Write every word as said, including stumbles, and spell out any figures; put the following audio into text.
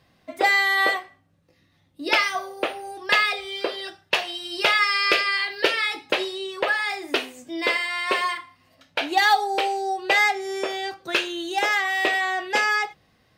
يوم القيامة وزنا يوم القيامة